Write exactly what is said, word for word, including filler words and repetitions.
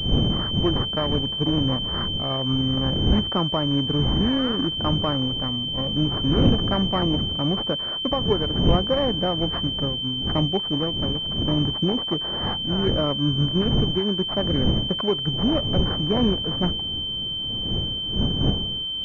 больше проводит время э, и в компании друзей, и в компании там несемейных компаниях, потому что, ну, погода располагает, да, в общем-то, сам Бог велел поехать куда-нибудь вместе и э, вместе где-нибудь согреться. Так вот, где россияне знакомы?